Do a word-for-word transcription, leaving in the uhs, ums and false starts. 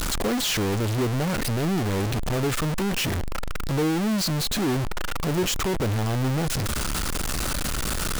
was quite sure that he had not in any way departed from virtue, and there were reasons, too, of which Torpenhow knew nothing.